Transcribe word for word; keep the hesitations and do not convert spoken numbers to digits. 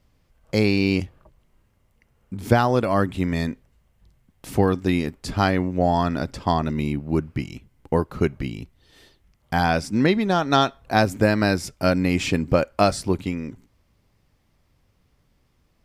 a valid argument for the Taiwan autonomy would be, or could be, as maybe not not as them as a nation, but us looking